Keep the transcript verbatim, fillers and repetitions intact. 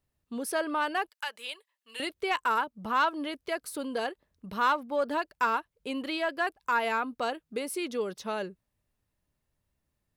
मुसलमानक अधीन नृत्य आ भाव नृत्यक सुन्दर, भावबोधक आ इन्द्रियगत आयाम पर बेसी जोर छल।